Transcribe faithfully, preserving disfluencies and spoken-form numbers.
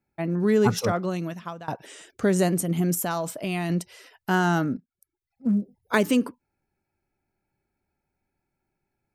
and really Absolutely. struggling with how that presents in himself. And um, I think